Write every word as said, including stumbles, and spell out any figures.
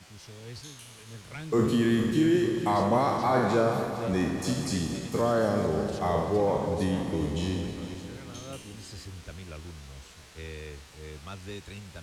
Okirikiri agba aja n'etiti triangle abụọ dị oji.